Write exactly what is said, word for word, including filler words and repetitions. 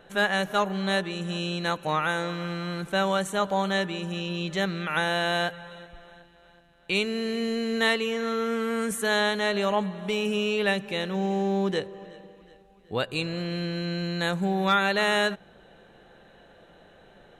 فأثرن به نقعا فوسطن به جمعا إن الإنسان لربه لكنود وإنه على